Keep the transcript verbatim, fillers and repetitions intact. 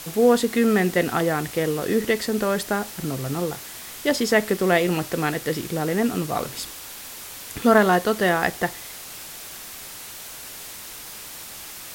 vuosikymmenten ajan kello yhdeksäntoista nolla nolla ja sisäkkö tulee ilmoittamaan, että illallinen on valmis. Lorelai toteaa, että